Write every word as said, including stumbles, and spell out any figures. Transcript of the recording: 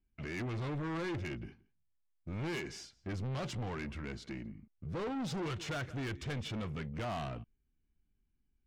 He was overrated. This is much more interesting. Those who attract the attention of the god